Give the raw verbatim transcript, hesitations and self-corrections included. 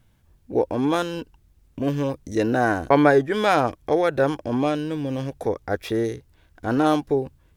wɔ ɔman mu ho yɛn a ɔma adwuma a ɔwɔ dam ɔman no mu no ho kɔ atwee anaa mpo